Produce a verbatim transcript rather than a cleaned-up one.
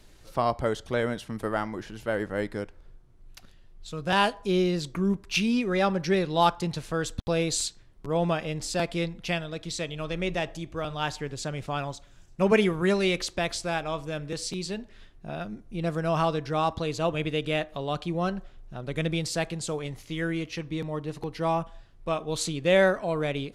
far post clearance from Varane, which was very, very good. So that is Group G. Real Madrid locked into first place. Roma in second. Chandler, like you said, you know, they made that deep run last year at the semifinals. Nobody really expects that of them this season. Um, you never know how the draw plays out. Maybe they get a lucky one. Um, they're going to be in second, so in theory, it should be a more difficult draw. But we'll see. They're already